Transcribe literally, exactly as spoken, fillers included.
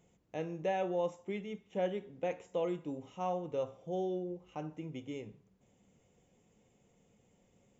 And there was pretty tragic backstory to how the whole hunting began.